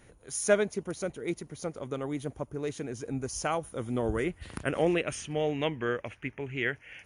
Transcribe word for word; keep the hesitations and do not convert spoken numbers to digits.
seventy percent or eighty percent of the Norwegian population is in the south of Norway, and only a small number of people here